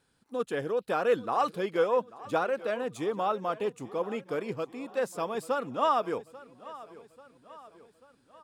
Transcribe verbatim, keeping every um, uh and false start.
નો ચહેરો ત્યારે લાલ થઈ ગયો જ્યારે તેણે જે માલ માટે ચૂકવણી કરી હતી તે સમયસર ન આવ્યો.